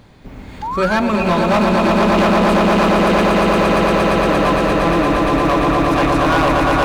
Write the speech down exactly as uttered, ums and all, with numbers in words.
คือถ้ามึงมองว่ามันมันมันใส่ข้าว